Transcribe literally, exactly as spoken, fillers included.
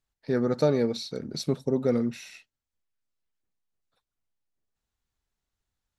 هي بريطانيا بس اسم الخروج انا مش.